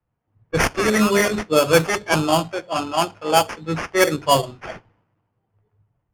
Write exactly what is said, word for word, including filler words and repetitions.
The steering wheels were rigid and mounted on non-collapsible steering columns.